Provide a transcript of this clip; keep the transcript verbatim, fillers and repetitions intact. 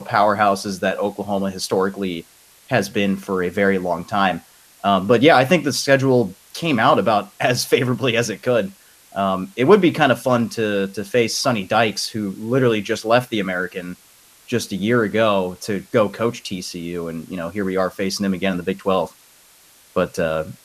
powerhouses that Oklahoma historically has been for a very long time. Um, but yeah, I think the schedule came out about as favorably as it could. Um, it would be kind of fun to to face Sonny Dykes, who literally just left the American just a year ago to go coach T C U, and you know here we are facing him again in the Big twelve. But uh,